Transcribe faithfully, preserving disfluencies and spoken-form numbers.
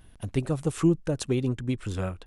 and think of the fruit that's waiting to be preserved.